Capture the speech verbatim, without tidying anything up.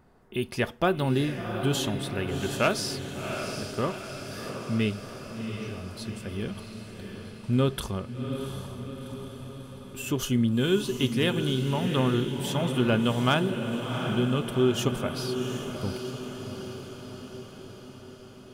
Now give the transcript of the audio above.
éclaire pas dans les deux sens. Là, il y a de face, d'accord, mais c'est le fire. Notre source lumineuse éclaire uniquement dans le sens de la normale de notre surface. Donc,